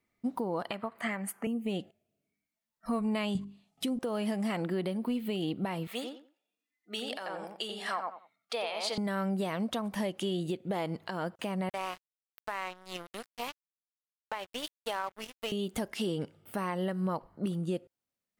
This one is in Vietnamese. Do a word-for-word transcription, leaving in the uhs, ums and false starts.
của Epoch Times tiếng Việt. Hôm nay, chúng tôi hân hạnh gửi đến quý vị bài viết Bí ẩn y học, trẻ sinh non giảm trong thời kỳ dịch bệnh ở Canada và nhiều nước khác. Bài viết do quý vị thực hiện và Lâm Mộc biên dịch.